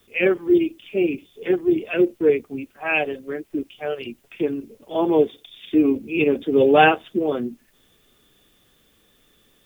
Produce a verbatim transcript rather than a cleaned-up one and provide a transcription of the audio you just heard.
every case, every outbreak we've had in Renfrew County, can almost to, you know, to the last one,